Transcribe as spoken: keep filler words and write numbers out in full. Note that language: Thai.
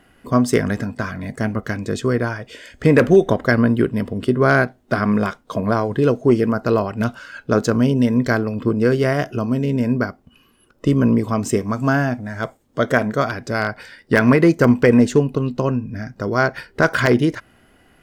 ความเสี่ยงอะไรต่างๆเนี่ยการประกันจะช่วยได้เพียงแต่ผู้ประกอบการมันหยุดเนี่ยผมคิดว่าตามหลักของเราที่เราคุยกันมาตลอดเนาะเราจะไม่เน้นการลงทุนเยอะแยะเราไม่ได้เน้นแบบที่มันมีความเสี่ยงมากๆนะครับประกันก็อาจจะยังไม่ได้จำเป็นในช่วงต้นๆนะแต่ว่าถ้าใครที่